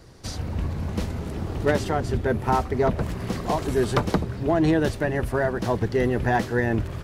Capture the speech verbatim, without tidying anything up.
Restaurants have been popping up. Oh, there's a, one here that's been here forever called the Daniel Packer Inn.